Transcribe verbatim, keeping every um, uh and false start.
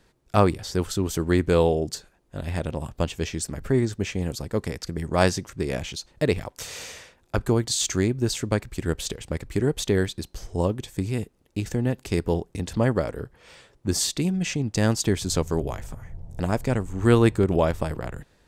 oh yes, this was a rebuild, and I had a bunch of issues with my previous machine. I was like, okay, it's going to be rising from the ashes. Anyhow, I'm going to stream this from my computer upstairs. My computer upstairs is plugged via Ethernet cable into my router. The Steam machine downstairs is over Wi-Fi, and I've got a really good Wi-Fi router.